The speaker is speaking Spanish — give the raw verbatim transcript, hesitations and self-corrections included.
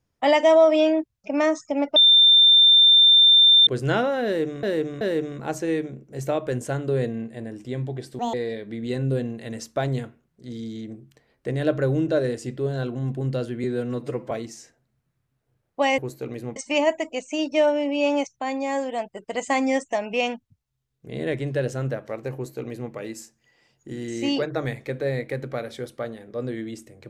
Hola, Gabo, bien. ¿Qué más? ¿Qué me cuentas? Pues nada, em, em, em, hace, estaba pensando en, en el tiempo que estuve viviendo en, en España y tenía la pregunta de si tú en algún punto has vivido en otro país, Pues justo el mismo. fíjate que sí, yo viví en España durante tres años también. Mira, qué interesante, aparte justo el mismo país. Y Sí, cuéntame, ¿qué te, qué te pareció España? ¿En dónde viviste? ¿En qué